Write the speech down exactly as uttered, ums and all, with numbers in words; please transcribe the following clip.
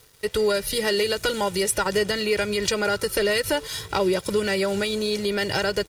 فيها الليلة الماضية استعدادا لرمي الجمرات الثلاث أو يقضون يومين لمن أراد